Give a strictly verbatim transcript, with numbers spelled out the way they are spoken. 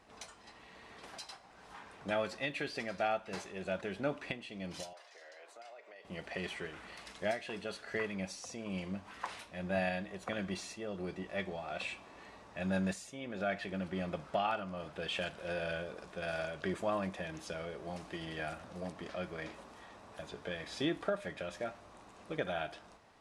Now what's interesting about this is that there's no pinching involved here. It's not like making a pastry. You're actually just creating a seam, and then it's going to be sealed with the egg wash. And then the seam is actually going to be on the bottom of the uh, the beef Wellington, so it won't be uh, it won't be ugly as it bakes. See, perfect, Jessica. Look at that.